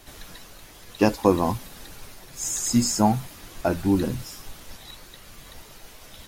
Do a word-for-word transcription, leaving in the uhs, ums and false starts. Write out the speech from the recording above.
quatre-vingts, six cents à Doullens